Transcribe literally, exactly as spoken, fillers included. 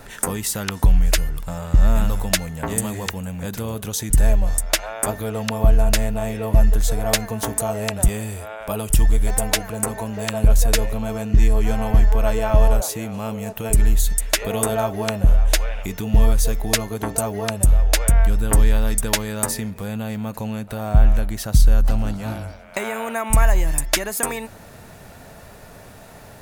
Hoy salgo con mi rolo, ah, ando con moña, yeah. No me voy a poner muy esto es otro sistema, pa' que lo mueva la nena y los gantes se graben con su cadena, yeah. Pa' los chuques que están cumpliendo condena, gracias a Dios que me bendijo, yo no voy por allá ahora sí, mami, esto es glisse, pero de la buena. Y tú mueves ese culo que tú estás buena. Yo te voy a dar y te voy a dar sin pena, y más con esta alta quizás sea hasta mañana. Ella es una mala y ahora quiere ser mi...